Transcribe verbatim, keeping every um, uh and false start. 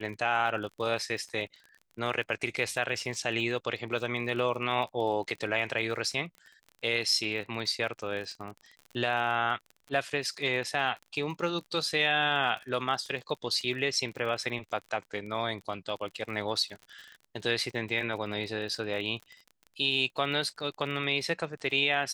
calentar o lo puedas este, no repartir que está recién salido, por ejemplo, también del horno o que te lo hayan traído recién. Eh, sí, es muy cierto eso. La, la fres- eh, o sea, que un producto sea lo más fresco posible siempre va a ser impactante, ¿no? En cuanto a cualquier negocio. Entonces sí te entiendo cuando dices eso de ahí. Y cuando, es, cu- cuando me dices cafeterías,